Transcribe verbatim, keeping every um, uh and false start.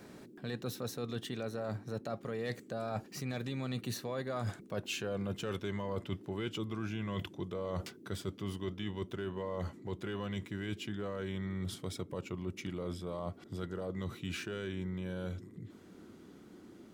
Letos sva se odločila za, za ta projekt, da si naredimo nekaj svojega. Pač načrte imava tudi povečati družino, tako da, ko se to zgodi, bo treba, bo treba nekaj večjega in sva se pač odločila za, za gradnjo hiše in je